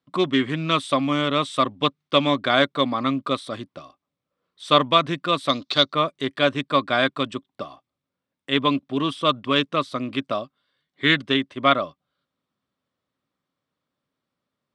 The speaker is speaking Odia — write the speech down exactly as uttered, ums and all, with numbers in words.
କୁ ବିଭିନ୍ନ ସମୟର ସର୍ବୋତ୍ତମ ଗାୟକମାନଙ୍କ ସହିତ ସର୍ବାଧିକ ସଂଖ୍ୟକ ଏକାଧିକ ଗାୟକ ଯୁକ୍ତ ଏବଂ ପୁରୁଷ ଦ୍ୱୈତ ସଙ୍ଗୀତ ହିଟ୍ ଦେଇଥିବାର